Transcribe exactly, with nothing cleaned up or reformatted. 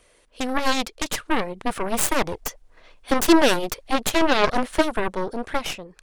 He weighed each word before he said it, and he made a general unfavourable impression.